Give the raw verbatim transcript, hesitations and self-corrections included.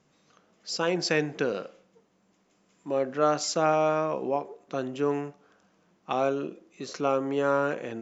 Science Centre, Madrasah Wak Tanjong Al Islamiah and